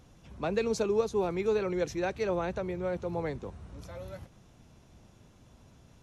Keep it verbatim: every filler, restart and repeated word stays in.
Mándenle un saludo a sus amigos de la universidad que los van a estar viendo en estos momentos. Un saludo.